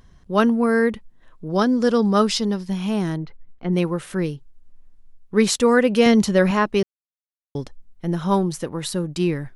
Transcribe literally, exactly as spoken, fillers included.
One word, one little motion of the hand, and they were free, restored again to their happy world and the homes that were so dear.